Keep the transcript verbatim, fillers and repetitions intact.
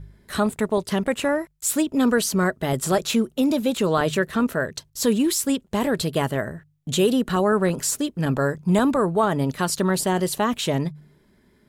Comfortable temperature? Sleep Number smart beds let you individualize your comfort, so you sleep better together. J D Power ranks Sleep Number number one in customer satisfaction